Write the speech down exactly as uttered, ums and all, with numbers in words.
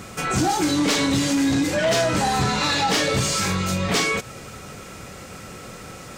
Tell me when you realize